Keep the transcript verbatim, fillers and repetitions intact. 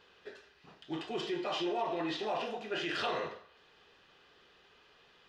وتكون ستة عشر نوار دون ليستوار. شوفوا كيفاش يخرب